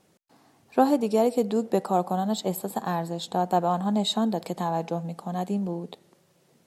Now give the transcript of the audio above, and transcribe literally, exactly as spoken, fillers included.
راه دیگری که دوگ به کارکنانش احساس ارزش داد و به آنها نشان داد که توجه می‌کند این بود